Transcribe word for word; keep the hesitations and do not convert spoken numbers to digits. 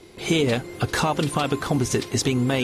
Here, a carbon fibre composite is being made